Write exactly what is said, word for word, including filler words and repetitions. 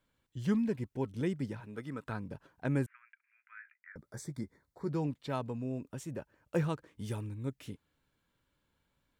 ꯌꯨꯝꯗꯒꯤ ꯄꯣꯠ ꯂꯩꯕ ꯌꯥꯍꯟꯕꯒꯤ ꯃꯇꯥꯡꯗ ꯑꯦꯃꯥꯖꯣꯟ ꯃꯣꯕꯥꯏꯜ ꯑꯦꯞ ꯑꯁꯤꯒꯤ ꯈꯨꯗꯣꯡꯆꯥꯕ ꯃꯑꯣꯡ ꯑꯁꯤꯗ ꯑꯩꯍꯥꯛ ꯌꯥꯝꯅ ꯉꯛꯈꯤ ꯫